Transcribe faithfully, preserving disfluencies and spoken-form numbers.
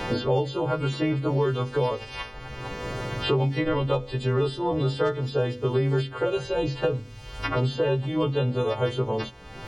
This also had received the word of God. So when Peter went up to Jerusalem, the circumcised believers criticized him and said, "You went into the house of uncircumcised."